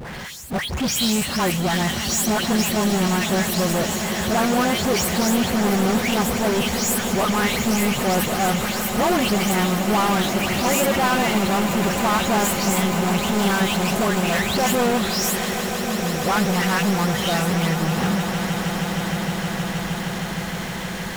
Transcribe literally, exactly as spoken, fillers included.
Excuse me, Diana. What can you tell me on my first visit? But I wanted to explain from an emotional place what my experience was of going to him while I'm excited about it and going through the process, and when he and I can coordinate our schedules, I'm going to have him on the show and interview him.